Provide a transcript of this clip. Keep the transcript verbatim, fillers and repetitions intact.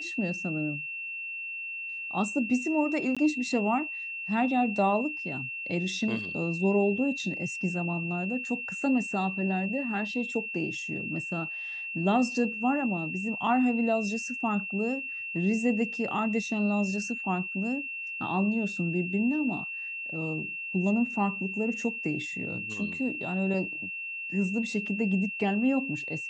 Düşmüyor sanırım. Aslında bizim orada ilginç bir şey var. Her yer dağlık ya. Hı Erişim hı. e, zor olduğu için eski zamanlarda çok kısa mesafelerde her şey çok değişiyor. Mesela Lazca var ama bizim Arhavi Lazcası farklı, Rize'deki Ardeşen Lazcası farklı. Ha, anlıyorsun birbirini ama e, kullanım farklılıkları çok değişiyor. Hı. Çünkü yani öyle hızlı bir şekilde gidip gelme yokmuş